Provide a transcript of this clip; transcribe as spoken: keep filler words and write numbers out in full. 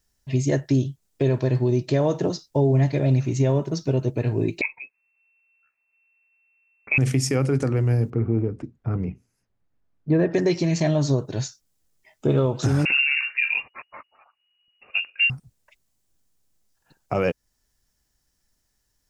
beneficie a ti, pero perjudique a otros, o una que beneficie a otros, pero te perjudique. Beneficia a otro y tal vez me perjudique a ti- a mí. Yo depende de quiénes sean los otros, pero sí me... A ver,